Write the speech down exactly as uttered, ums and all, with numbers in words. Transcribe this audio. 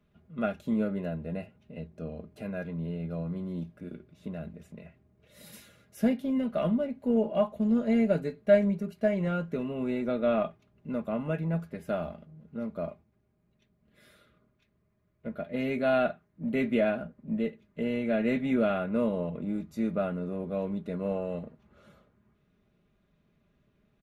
まあ金曜日なんでね、えっとキャナルに映画を見に行く日なんですね。最近なんかあんまりこう、あ、この映画絶対見ときたいなって思う映画がなんかあんまりなくてさ、なんかなんか映画レビュアーで映画レビュアーの YouTuber の動画を見ても、